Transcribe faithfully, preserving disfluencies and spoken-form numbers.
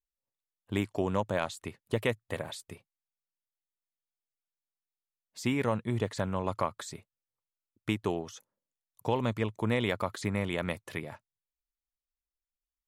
Liikkuu nopeasti ja ketterästi. Siiron yhdeksän nolla kaksi. Pituus kolme pilkku neljäsataakaksikymmentäneljä metriä.